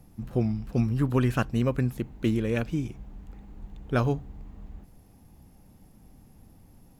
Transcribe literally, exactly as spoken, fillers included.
ผมผมอยู่บริษัทนี้มาเป็นสิบปีเลยอะพี่แล้ว